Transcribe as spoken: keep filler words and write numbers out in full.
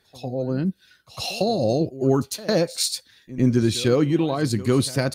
call in, call or text into the show. Utilize the Ghost Tactical